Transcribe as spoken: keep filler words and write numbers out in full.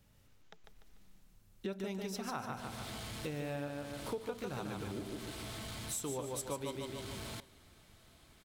Jag tänker så här, eh, kopplat till det här med behov så ska vi